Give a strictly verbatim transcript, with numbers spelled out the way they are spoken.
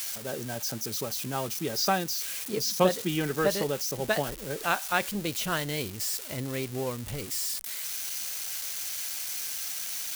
Uh, that, in that sense, there's Western knowledge. Yeah, science yeah, is supposed to be universal. It, That's the whole point. Right? I, I can be Chinese and read War and Peace.